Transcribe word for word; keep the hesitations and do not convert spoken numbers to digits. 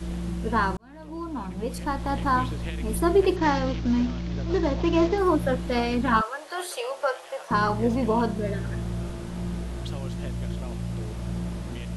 रावण वो नॉनवेज खाता था, ऐसा भी दिखाया उसमें। तो वैसे कैसे हो सकता है? रावण तो शिव भक्त था, वो भी बहुत बड़ा।